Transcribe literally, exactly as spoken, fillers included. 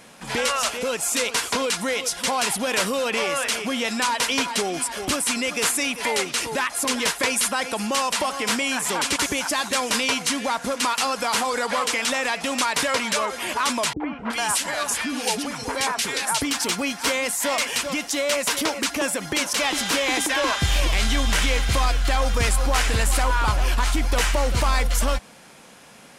Bitch, hood sick, hood rich, heart is where the hood is. We are not equals, pussy nigga seafood. Dots on your face like a motherfucking measles. Bitch, I don't need you, I put my other hoe to work and let her do my dirty work. I'm a beast, you a weak bastard. Beat your weak ass up, get your ass killed because a bitch got you gassed up. And you get fucked over and sparkling soap out. I keep the four five tucked